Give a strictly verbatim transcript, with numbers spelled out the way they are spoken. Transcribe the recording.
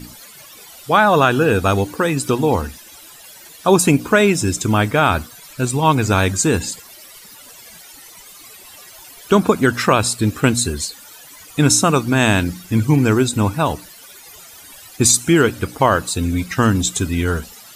While I live, I will praise the Lord. I will sing praises to my God as long as I exist. Don't put your trust in princes, in a son of man in whom there is no help. His spirit departs and returns to the earth.